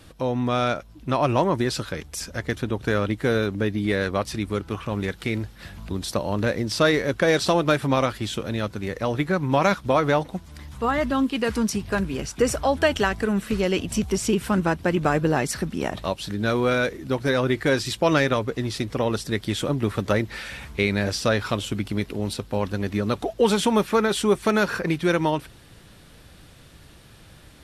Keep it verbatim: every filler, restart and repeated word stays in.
om uh, na 'n lang afwesigheid. Ek het vir dokter Elrike by die uh, wat se die woordprogram leer ken Woensdae aande en sy uh, kuier saam met my vanmiddag hier so in die ateljee. Elrike, middag, baie welkom. Baie dankie dat ons hier kan wees. Dis altyd lekker om vir julle ietsie te sê van wat by die Bybelhuis gebeur. Absoluut. Nou uh, dokter Elrike is die spanleier daar in die sentrale streek hier so in Bloemfontein en uh, sy gaan so 'n bietjie met ons 'n paar dinge deel. Nou ons is sommer vinnig so vinnig in die tweede maand